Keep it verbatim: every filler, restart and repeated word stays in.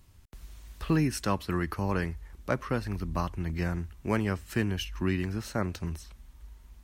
Please stop the recording by pressing the button again when you have finished reading the sentence.